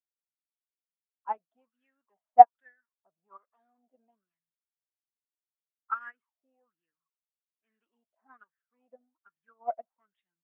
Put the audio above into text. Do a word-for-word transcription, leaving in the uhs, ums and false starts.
I give you the scepter of your own dominion. I seal you in the eternal freedom of your ascension.